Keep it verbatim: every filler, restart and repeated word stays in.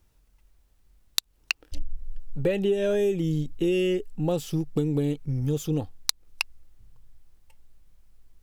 Bɛndi eli e masu kpengben nyosuno.